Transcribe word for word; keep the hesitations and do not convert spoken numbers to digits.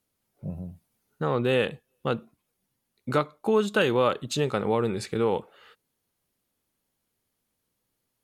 うん、なので、まあ、学校自体はいちねんかんで終わるんですけど、